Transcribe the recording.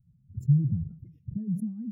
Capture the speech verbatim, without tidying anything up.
October. Those